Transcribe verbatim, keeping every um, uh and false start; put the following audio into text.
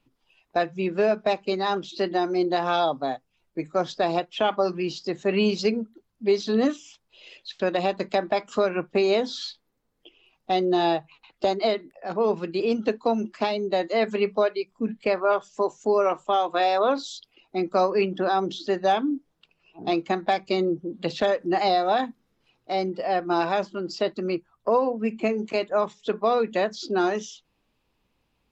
But we were back in Amsterdam in the harbor because they had trouble with the freezing business. So they had to come back for repairs. And uh, then uh, over the intercom came that everybody could get off for four or five hours and go into Amsterdam and come back in the certain hour. And uh, my husband said to me, oh, we can get off the boat. That's nice.